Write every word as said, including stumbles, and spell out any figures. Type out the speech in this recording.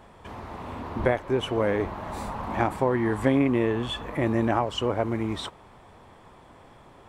back this way, how far your vein is, and then also how many